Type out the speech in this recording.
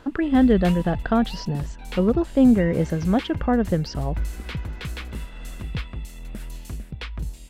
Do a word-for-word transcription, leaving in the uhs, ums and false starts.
Comprehended under that consciousness, the little finger is as much a part of himself